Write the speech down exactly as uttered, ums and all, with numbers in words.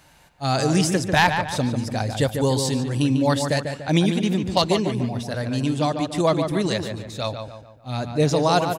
Uh, at least as backup, some of these guys, Jeff Wilson, Raheem Morstead. I mean, you could even plug in Raheem Morstead. I mean, he was R B two, R B three last week. So uh, there's a lot of